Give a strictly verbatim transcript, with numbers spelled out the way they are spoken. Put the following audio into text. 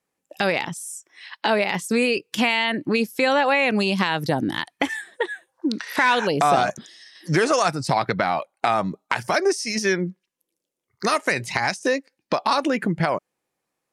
Oh, yes. Oh, yes. We can, we feel that way and we have done that. Proudly so. Uh, there's a lot to talk about. Um, I find this season not fantastic, but oddly compelling.